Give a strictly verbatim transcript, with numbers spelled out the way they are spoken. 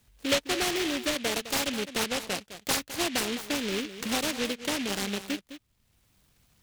ଲୋକମାନେ ନିଜ ଦରକାର ମୁତାବକ କାଠ ବାଉଁଶ ନେଇ ଘରଗୁଡ଼ିକ ମରାମତି